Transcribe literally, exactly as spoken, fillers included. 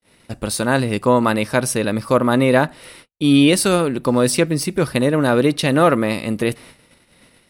personales de cómo manejarse de la mejor manera. Y eso, como decía al principio, genera una brecha enorme entre